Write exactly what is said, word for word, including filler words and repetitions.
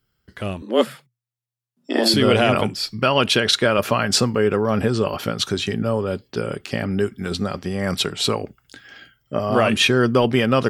come. Woof. We'll and, see what uh, happens. You know, Belichick's got to find somebody to run his offense because you know that uh, Cam Newton is not the answer. So uh, right. I'm sure there'll be another